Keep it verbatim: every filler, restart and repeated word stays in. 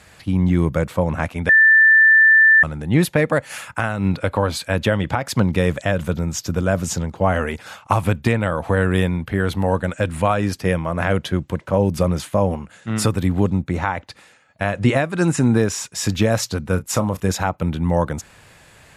he knew about phone hacking in the newspaper. And of course, uh, Jeremy Paxman gave evidence to the Leveson inquiry of a dinner wherein Piers Morgan advised him on how to put codes on his phone mm. so that he wouldn't be hacked. Uh, the evidence in this suggested that some of this happened in Morgan's